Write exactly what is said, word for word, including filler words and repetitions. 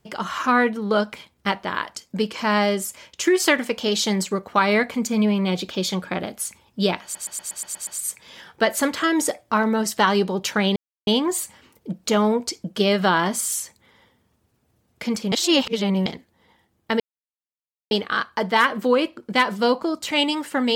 a hard look at that, because true certifications require continuing education credits. Yes. But sometimes our most valuable trainings don't give us continuation. I mean, I mean uh, that voice, that vocal training for me